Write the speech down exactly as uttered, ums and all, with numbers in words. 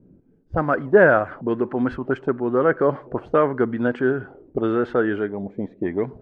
Sama idea, bo do pomysłu też trzeba było daleko, powstała w gabinecie prezesa Jerzego Muszyńskiego.